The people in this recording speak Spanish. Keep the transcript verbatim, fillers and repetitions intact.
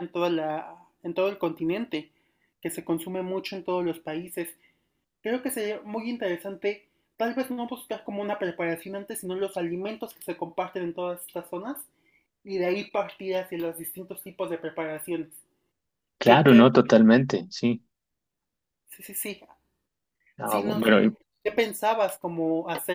en, toda la, en todo el continente, que se consume mucho en todos los países. Creo que sería muy interesante, tal vez no buscar como una preparación antes, sino los alimentos que se comparten en todas estas zonas, y de ahí partir hacia los distintos tipos de preparaciones. Creo Claro, que, no, totalmente, sí. sí, sí, sí. Ah, Sí, no bueno, sé, ¿qué pensabas como hacer